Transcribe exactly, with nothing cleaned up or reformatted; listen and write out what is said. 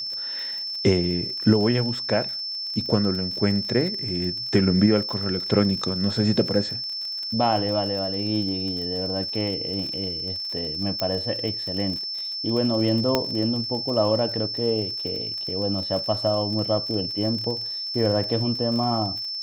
Eh, lo voy a buscar y cuando lo encuentre eh, te lo envío al correo electrónico. No sé si te parece. Vale, vale, vale, Guille, Guille, de verdad que eh, eh, este, me parece excelente. Y bueno, viendo, viendo un poco la hora, creo que, que, que, bueno, se ha pasado muy rápido el tiempo y de verdad que es un tema